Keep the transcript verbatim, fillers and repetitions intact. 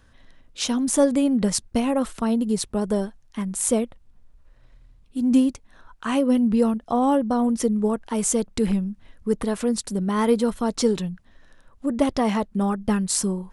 Shams al-Din despaired of finding his brother and said, "Indeed, I went beyond all bounds in what I said to him with reference to the marriage of our children. Would that I had not done so."